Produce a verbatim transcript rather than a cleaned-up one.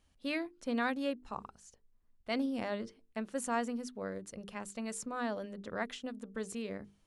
Here Thénardier paused. Then he added, emphasizing his words and casting a smile in the direction of the brazier,